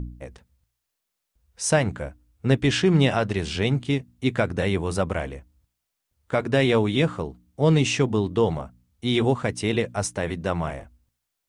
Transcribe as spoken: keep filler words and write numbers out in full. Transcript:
Эд. Санька, напиши мне адрес Женьки и когда его забрали. Когда я уехал, он еще был дома, и его хотели оставить до мая.